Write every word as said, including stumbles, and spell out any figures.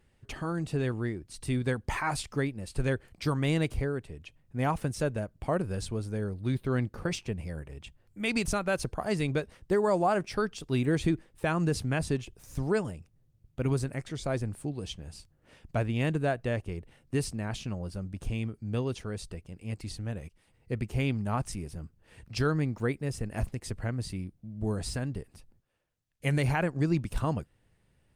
turn to their roots, to their past greatness, to their Germanic heritage. And they often said that part of this was their Lutheran Christian heritage. Maybe it's not that surprising, but there were a lot of church leaders who found this message thrilling, but it was an exercise in foolishness. By the end of that decade, this nationalism became militaristic and anti-Semitic. It became Nazism. German greatness and ethnic supremacy were ascendant, and they hadn't really become a